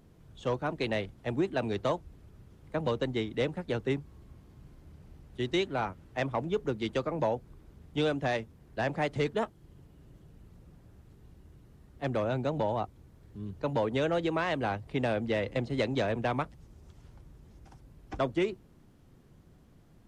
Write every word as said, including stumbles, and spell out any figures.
Sổ khám kỳ này em quyết làm người tốt. Cán bộ tên gì để em khắc vào tim. Chỉ tiếc là em không giúp được gì cho cán bộ, nhưng em thề là em khai thiệt đó. Em đội ơn cán bộ ạ. À. ừ. Cán bộ nhớ nói với má em là khi nào em về em sẽ dẫn vợ em ra mắt. Đồng chí,